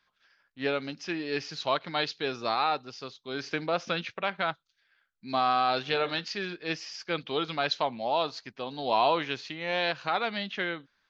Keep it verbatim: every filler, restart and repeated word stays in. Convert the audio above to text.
Geralmente esse rock mais pesado, essas coisas, tem bastante pra cá. Mas geralmente esses, esses cantores mais famosos que estão no auge, assim, é raramente.